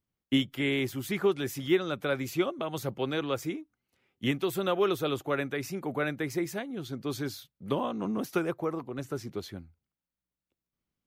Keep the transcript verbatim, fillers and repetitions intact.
y que sus hijos le siguieron la tradición, vamos a ponerlo así, y entonces son abuelos a los cuarenta y cinco, cuarenta y seis años. Entonces, no, no, no estoy de acuerdo con esta situación.